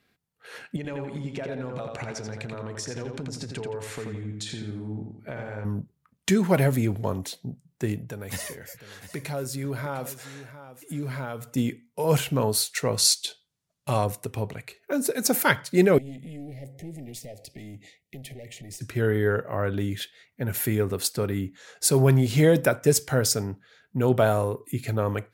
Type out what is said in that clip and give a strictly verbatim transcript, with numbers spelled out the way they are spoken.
You know, you got a Nobel Prize in economics. It opens the door for you to um, do whatever you want the, the next year, because you have you have the utmost trust of the public. It's, it's a fact. You know, you, you have proven yourself to be intellectually superior or elite in a field of study. So when you hear that this person, Nobel economic